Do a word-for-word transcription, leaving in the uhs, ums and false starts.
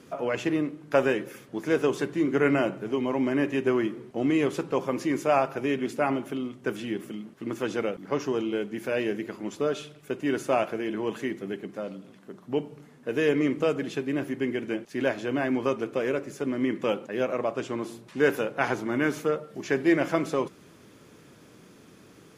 أو عشرين قذائف وثلاثة وستين جرانات هذوما رمانات يدوية ومئة وستة وخمسين ساعة قذائف اللي يستعمل في التفجير في المتفجرات. الحشوة الدفاعية ذيك خمسطاش فتير الساعة قذائف اللي هو الخيط هذاك بتاع الكبب هذا ميم طاد اللي شديناه في بن قردان سلاح جماعي مضاد للطائرات يسمى ميم طاد عيار أربعة عشر ونص ثلاثة أحزمة نازفة وشدينا خمسة